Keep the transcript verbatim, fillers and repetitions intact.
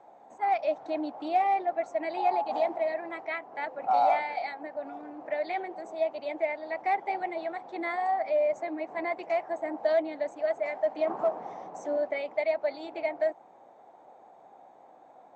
Es que mi tía, en lo personal, ella le quería entregar una carta porque ah. ella anda con un problema, entonces ella quería entregarle la carta. Y bueno, yo más que nada eh, soy muy fanática de José Antonio, lo sigo hace harto tiempo, su trayectoria política, entonces